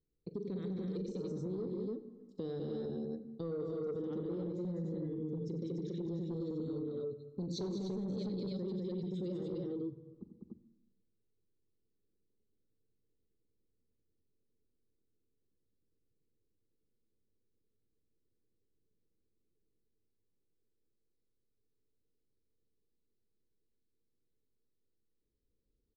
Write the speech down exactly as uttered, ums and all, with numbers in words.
اكيد كان عندك اكس عربيه، ف اه فالعربيه مثلا كنت بتحبي تروحي فين، او كنت شايفه مثلا ايه ايه اكتر طريق بتروحي عليه؟